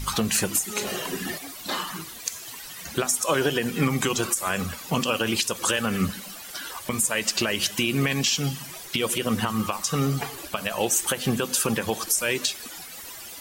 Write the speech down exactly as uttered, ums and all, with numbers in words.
achtundvierzig. Lasst eure Lenden umgürtet sein und eure Lichter brennen und seid gleich den Menschen, die auf ihren Herrn warten, wann er aufbrechen wird von der Hochzeit